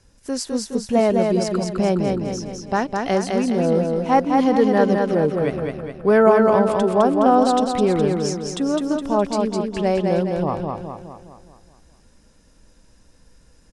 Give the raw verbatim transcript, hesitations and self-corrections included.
This was the plan of his companions, but, as we know, Haddon had another program, whereon after one last appearance, two of the party would play no part.